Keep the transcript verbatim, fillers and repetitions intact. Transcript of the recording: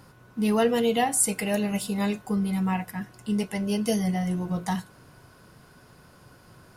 De igual manera se creó la Regional Cundinamarca, independiente de la de Bogotá.